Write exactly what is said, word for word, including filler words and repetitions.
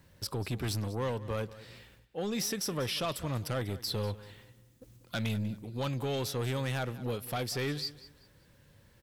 goalkeepers in the world, but only six of our shots went on target. So, I mean, one goal, so he only had, what, five saves?